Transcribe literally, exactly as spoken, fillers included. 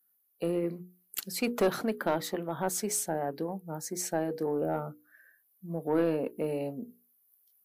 איזושהי טכניקה של מהסי סיידו, מהסי סיידו היה מורה